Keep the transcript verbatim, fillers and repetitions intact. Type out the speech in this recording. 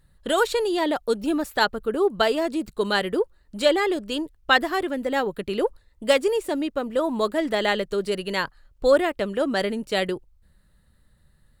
రోషనియ్యాల ఉద్యమ స్థాపకుడు బయాజిద్ కుమారుడు జలాలుద్దీన్ పదహారు వందల ఒకటిలో గజనీ సమీపంలో మొఘల్ దళాలతో జరిగిన పోరాటంలో మరణించాడు.